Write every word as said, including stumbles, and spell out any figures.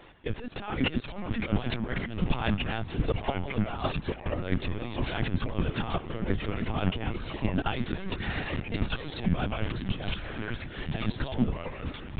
If this topic is one reason I'd like to recommend a podcast, it's all about productivity. In fact, it's one of the top productivity podcasts in iTunes. It's hosted by my Jeff Pierce, and it's called